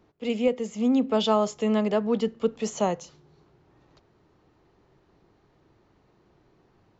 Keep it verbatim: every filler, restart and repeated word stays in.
Привет, извини, пожалуйста, иногда будет подписать.